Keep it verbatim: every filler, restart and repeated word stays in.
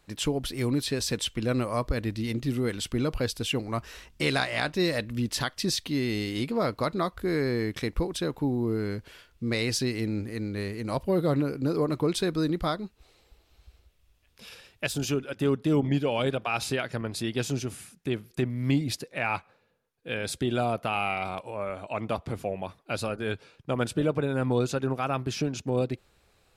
det Thorups evne til at sætte spillerne op? Er det de individuelle spillerpræstationer? Eller er det, at vi taktisk ikke var godt nok øh, klædt på til at kunne øh, mase en, en, en oprykker ned, ned under gulvtæppet inde i parken? Jeg synes jo, det er jo, det er jo mit øje, der bare ser, kan man sige. Jeg synes jo, det, det mest er øh, spillere, der øh, underperformer. Altså, det, når man spiller på den her måde, så er det en ret ambitiøs måde, det